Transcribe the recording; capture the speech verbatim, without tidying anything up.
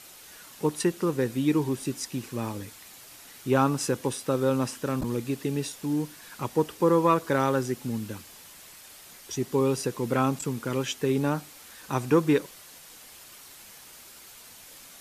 ocitl ve víru husitských válek. Jan se postavil na stranu legitimistů a podporoval krále Zikmunda. Připojil se k obráncům Karlštejna a v době